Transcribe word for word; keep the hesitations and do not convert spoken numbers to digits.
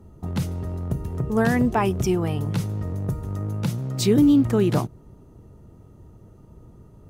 Learn by doing. 十人十色